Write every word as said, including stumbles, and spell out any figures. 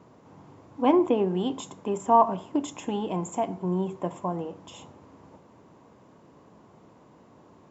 When they reached, they saw a huge tree and sat beneath the foliage.